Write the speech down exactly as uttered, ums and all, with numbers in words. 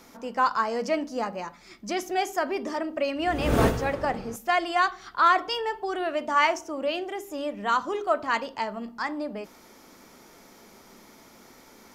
का आयोजन किया गया, जिसमें सभी धर्म प्रेमियों ने बढ़ चढ़कर हिस्सा लिया। आरती में पूर्व विधायक सुरेंद्र सिंह, राहुल कोठारी एवं अन्य